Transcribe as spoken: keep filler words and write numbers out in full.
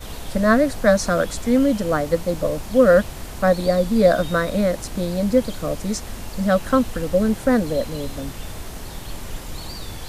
cannot express how extremely delighted they both were by the idea of my aunt's being in difficulties, and how comfortable and friendly it made them.